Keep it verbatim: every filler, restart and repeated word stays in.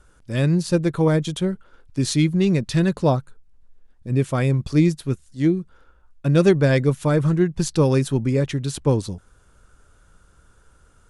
"Then," said the coadjutor, "this evening at ten o'clock, and if I am pleased with you, another bag of five hundred pistoles will be at your disposal."